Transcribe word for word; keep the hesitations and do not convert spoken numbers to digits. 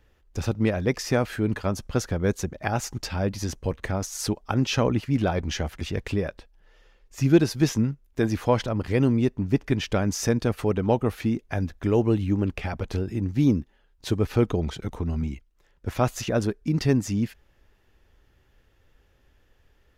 Das hat mir Alexia Fürnkrans-Preskawetz im ersten Teil dieses Podcasts so anschaulich wie leidenschaftlich erklärt. Sie wird es wissen, denn sie forscht am renommierten Wittgenstein Center for Demography and Global Human Capital in Wien zur Bevölkerungsökonomie, befasst sich also intensiv